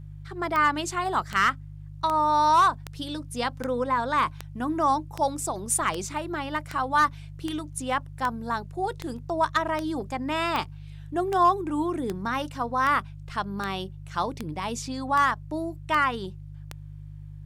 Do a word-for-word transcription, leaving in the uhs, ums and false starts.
ธรรมดาไม่ใช่หรอคะอ๋อพี่ลูกเจี๊ยบรู้แล้วแหละน้องๆคงสงสัยใช่ไหมล่ะคะว่าพี่ลูกเจี๊ยบกำลังพูดถึงตัวอะไรอยู่กันแน่น้องๆรู้หรือไม่คะว่าทำไมเขาถึงได้ชื่อว่าปูไก่